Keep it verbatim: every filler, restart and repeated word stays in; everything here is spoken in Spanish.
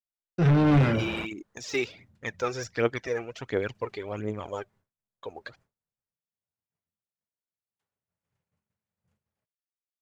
Ujú. Y sí, entonces creo que tiene mucho que ver porque igual mi mamá como que